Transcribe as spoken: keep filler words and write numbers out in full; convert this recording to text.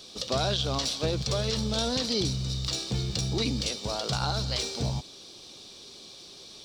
Pas, j'en ferai pas une maladie. Oui, mais voilà, réponds.